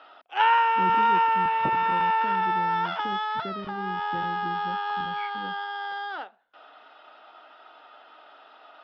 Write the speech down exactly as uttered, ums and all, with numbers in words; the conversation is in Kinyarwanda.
yagize ati “Umushinga watangiriye mu Mujyi wa Kigali ari igerageza ku mashuri atatu.